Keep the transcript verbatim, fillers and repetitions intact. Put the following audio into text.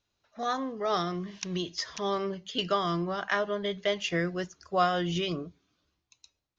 Huang Rong meets Hong Qigong while out on adventure with Guo Jing.